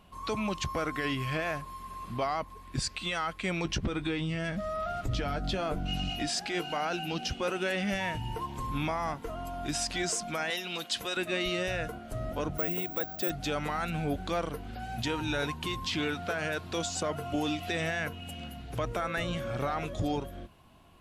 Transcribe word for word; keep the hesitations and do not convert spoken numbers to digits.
तुम मुझ पर गई है। बाप, इसकी आंखें मुझ पर गई हैं। चाचा, इसके बाल मुझ पर गए हैं। माँ, इसकी स्माइल मुझ पर गई है। और वही बच्चा जवान होकर जब लड़की छेड़ता है तो सब बोलते हैं पता नहीं हरामखोर